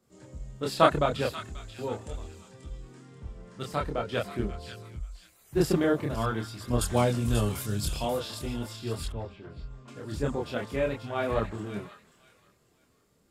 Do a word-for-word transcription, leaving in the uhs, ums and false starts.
Let's talk about Jeff. Whoa. Let's talk about Jeff Koons. This American artist is most widely known for his polished stainless steel sculptures that resemble gigantic mylar balloons.